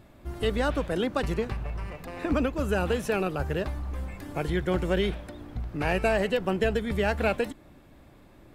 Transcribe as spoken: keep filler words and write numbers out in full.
ਇਹ ਵਿਆਹ ਤੋਂ ਪਹਿਲਾਂ ਹੀ ਭੱਜ ਰਿਹਾ। ਮੈਨੂੰ ਕੁਝ ਜ਼ਿਆਦਾ ਹੀ ਸਿਆਣਾ ਲੱਗ ਰਿਹਾ। ਪਰ ਯੂ ਡੋਂਟ ਵਰੀ, ਮੈਂ ਤਾਂ ਇਹੋ ਜਿਹੇ ਬੰਦਿਆਂ ਦੇ ਵੀ ਵਿਆਹ ਕਰਾਤੇ।